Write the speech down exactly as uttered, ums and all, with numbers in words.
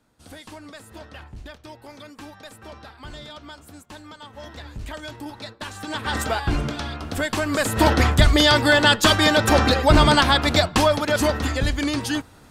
Fake one, best stop that. Death talk on gun talk, best stop that. Man a yard man since ten man a hold that. Carry on talk, get dashed in a hatchback. Fake one, best stop it. Get me hungry and I jab you in a top lip. When I'm on a hype, get boy with a drop kick. You're living in dream.